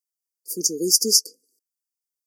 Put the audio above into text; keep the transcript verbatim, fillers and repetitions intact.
futuristisk,